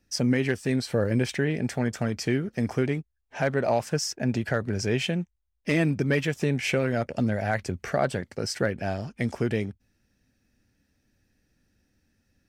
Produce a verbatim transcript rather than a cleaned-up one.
some major themes for our industry in twenty twenty-two, including hybrid office and decarbonization, and the major themes showing up on their active project list right now, including